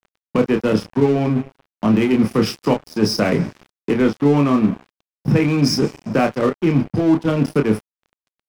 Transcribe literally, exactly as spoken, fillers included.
but it has grown on the infrastructure side. It has grown on things that are important for the